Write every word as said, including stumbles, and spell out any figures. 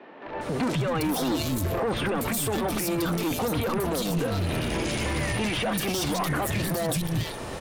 Deviens un héros, construis un puissant empire et conquiert le monde. Télécharge Game of War gratuitement